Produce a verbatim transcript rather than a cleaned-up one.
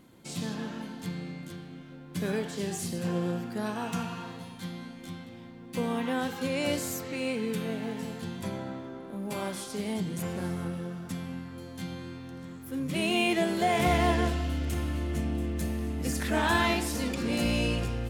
Purchase of God, born of His Spirit, washed in His blood. For me to live is Christ in me,